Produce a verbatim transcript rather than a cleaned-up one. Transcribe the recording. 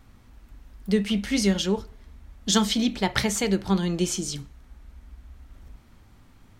Depuis plusieurs jours, Jean-Philippe la pressait de prendre une décision.